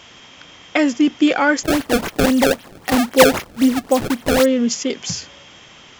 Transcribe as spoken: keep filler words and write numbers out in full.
S D P R started when the employed depository receipts.